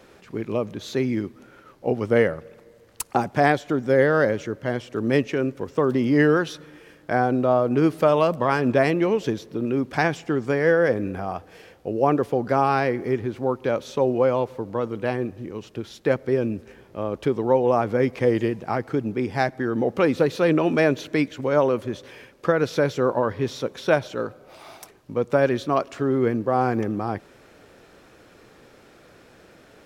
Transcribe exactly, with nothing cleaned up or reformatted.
We'd love to see you over there. I pastored there, as your pastor mentioned, for thirty years. And a new fella, Brian Daniels, is the new pastor there, and uh, a wonderful guy. It has worked out so well for Brother Daniels to step in uh, to the role I vacated. I couldn't be happier more. Please, they say no man speaks well of his predecessor or his successor, but that is not true in Brian and my